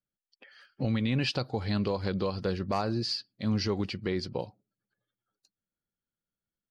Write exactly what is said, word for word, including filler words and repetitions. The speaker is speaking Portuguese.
Um menino está correndo ao redor das bases em um jogo de beisebol.